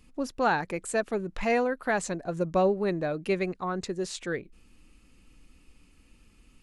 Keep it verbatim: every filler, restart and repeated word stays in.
was black except for the paler crescent of the bow window giving onto the street.